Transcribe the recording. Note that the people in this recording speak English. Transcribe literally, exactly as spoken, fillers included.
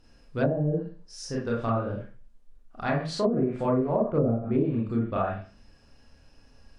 "Well," said the father, "I am sorry, for you ought to have bade me good-bye."